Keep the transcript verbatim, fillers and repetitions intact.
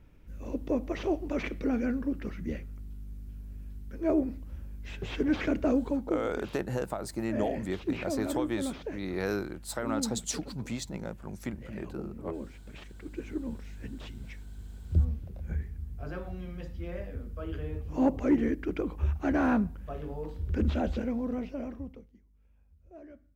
O, pasou máis que plagan rutos bien. Men un Øh, den havde faktisk en enorm virkning. Altså, jeg tror, vi, vi havde tre hundrede og halvtreds tusind visninger på nogle film på nettet. Og